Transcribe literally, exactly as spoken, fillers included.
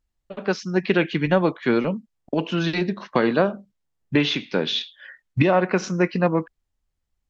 arkasındaki rakibine bakıyorum. otuz yedi kupayla Beşiktaş. Bir arkasındakine